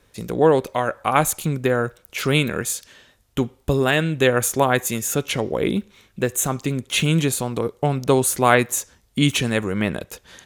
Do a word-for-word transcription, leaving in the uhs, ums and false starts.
in the world are asking their trainers to plan their slides in such a way that something changes on the on those slides each and every minute.